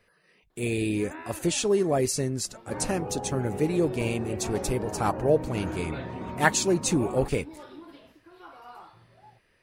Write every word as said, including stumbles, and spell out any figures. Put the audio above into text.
a officially licensed attempt to turn a video game into a tabletop role-playing game. Actually, two. Okay.